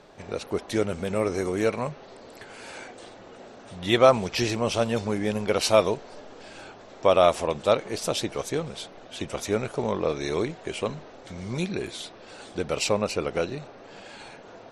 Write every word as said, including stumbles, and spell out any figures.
en las cuestiones menores de gobierno, lleva muchísimos años muy bien engrasado para afrontar estas situaciones, situaciones como la de hoy, que son miles de personas en la calle,